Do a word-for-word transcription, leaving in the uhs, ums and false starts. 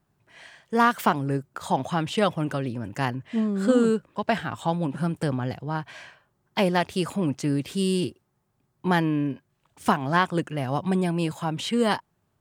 ลากฝั่งลึกของความเชื่อของคนเกาหลีเหมือนกันคือก็ไปหาข้อมูลเพิ่มเติมมาแหละว่าไอ้ลัทธิคงจื้อที่มันฝังลากลึกแล้วอ่ะมันยังมีความเชื่อ